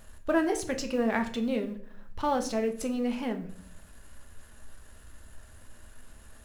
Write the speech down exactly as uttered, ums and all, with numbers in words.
But on this particular afternoon, Paula started singing a hymn.